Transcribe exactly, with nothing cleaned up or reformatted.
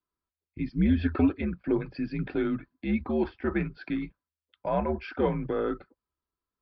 His musical influences include Igor Stravinsky, Arnold Schoenberg,